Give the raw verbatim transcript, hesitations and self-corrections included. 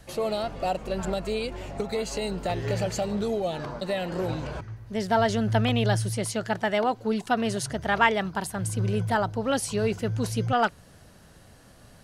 Sona per transmetre el que ells senten, que se'ls enduen, no tenen rumb. Des de l'Ajuntament i l'Associació Cardedeu Acull fa mesos que treballen per sensibilitzar la població i fer possible la